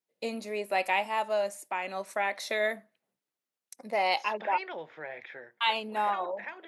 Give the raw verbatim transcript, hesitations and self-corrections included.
injuries. Like, I have a spinal fracture that I got. Spinal fracture? I know. How, how did